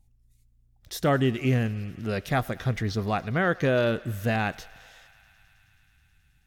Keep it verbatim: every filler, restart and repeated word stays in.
started in the Catholic countries of Latin America that